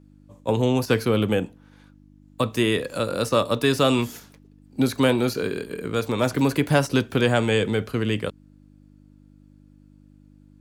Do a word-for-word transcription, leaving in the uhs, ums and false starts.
om homoseksuelle mænd. Og det, altså, og det er sådan, nu skal man, nu, hvad skal man, man skal måske passe lidt på det her med, med privilegier.